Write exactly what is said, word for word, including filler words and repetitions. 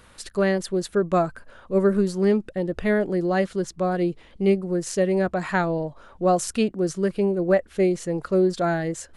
first glance was for Buck, over whose limp and apparently lifeless body Nig was setting up a howl, while Skeet was licking the wet face and closed eyes.